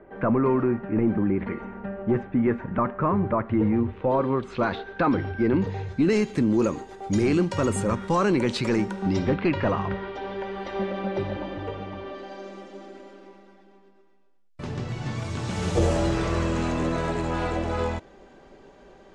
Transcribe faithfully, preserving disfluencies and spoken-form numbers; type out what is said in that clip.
தமிழோடு இணைந்துள்ளீர்கள். SBS dot com dot AU forward slash Tamil எனும் இணையத்தின் மூலம் மேலும் பல சிறப்பான நிகழ்ச்சிகளை நீங்கள் கேட்கலாம்.